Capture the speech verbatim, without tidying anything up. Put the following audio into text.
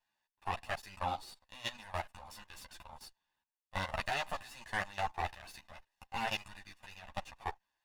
podcasting goals and your life goals and business goals. Uh, like I am focusing currently on podcasting, but I am going to be putting out a bunch of po-